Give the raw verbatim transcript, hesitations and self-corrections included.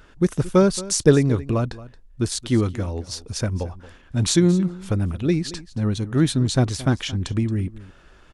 With the first spilling of blood, the skewer gulls assemble, and soon, for them at least, there is a gruesome satisfaction to be reaped.